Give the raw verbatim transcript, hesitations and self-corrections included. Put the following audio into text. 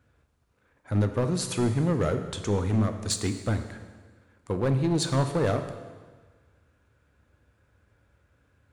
And the brothers threw him a rope to draw him up the steep bank. But when he was halfway up,